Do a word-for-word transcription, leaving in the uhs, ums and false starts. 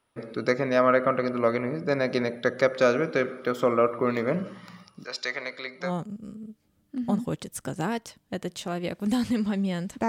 তো দেখেন আমার অ্যাকাউন্টটা কিন্তু লগইন হয়েছে। দেন এখানে একটা ক্যাপচা আসবে, তো এটা সলভ আউট করে নেবেন। জাস্ট এখানে ক্লিক দেন। Он хочет сказать, этот человек в данный момент.